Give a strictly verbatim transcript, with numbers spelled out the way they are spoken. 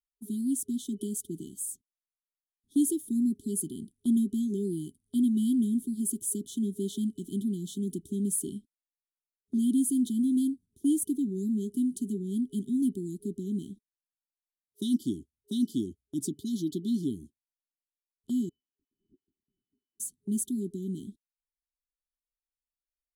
very special guest with us. He's a former president, a Nobel laureate, and a man known for his exceptional vision of international diplomacy. Ladies and gentlemen, please give a warm welcome to the one and only Barack Obama. Thank you, thank you. It's a pleasure to be here. Oh, Mister Obama.